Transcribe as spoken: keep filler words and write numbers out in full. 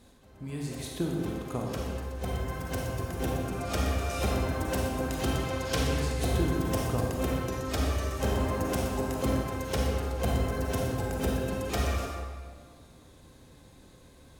music stone dot com